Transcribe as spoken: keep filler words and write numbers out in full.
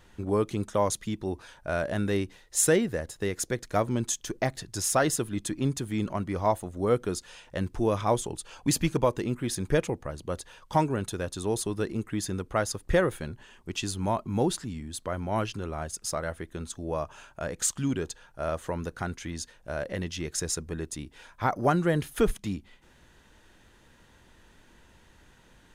working class people, uh, and they say that they expect government to act decisively to intervene on behalf of workers and poor households. We speak about the increase in petrol price, but congruent to that is also the increase in the price of paraffin, which is mo- mostly used by marginalized South Africans who are uh, excluded uh, from the country's uh, energy accessibility. one rand fifty